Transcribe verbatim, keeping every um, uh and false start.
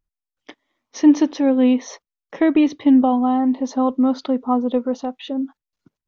Since its release, "Kirby's Pinball Land" has held mostly positive reception.